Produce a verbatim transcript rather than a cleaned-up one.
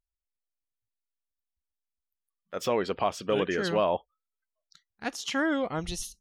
That's always a possibility as well. That's true. I'm just